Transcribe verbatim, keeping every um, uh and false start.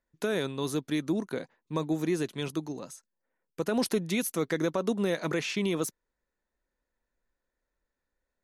Таю, но за придурка могу врезать между глаз. Потому что детство, когда подобное обращение восп...